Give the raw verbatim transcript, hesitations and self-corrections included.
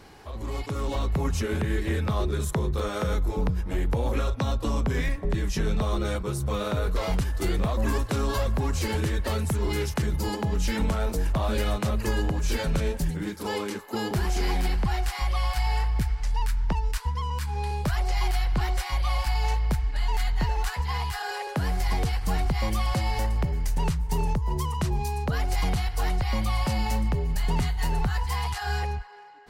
Крутила кучері і на дискотеку. Мій погляд на тобі, дівчина небезпека. Ти накрутила кучері, танцюєш під Гуччі мен, а я накручений від твоїх кучері.